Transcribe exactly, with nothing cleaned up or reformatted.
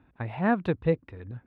I have depicted